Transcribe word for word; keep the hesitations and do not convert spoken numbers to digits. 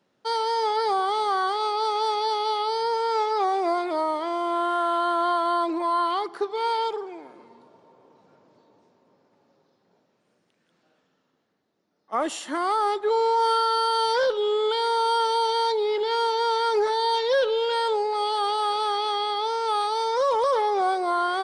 الله أكبر. أشهد أن لا إله إلا الله.